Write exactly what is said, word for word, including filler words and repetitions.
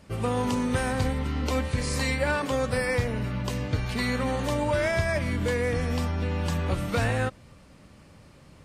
Momento che siamo there, a kid on the way, babe.